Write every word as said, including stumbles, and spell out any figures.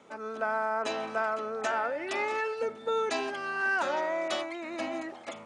La la la.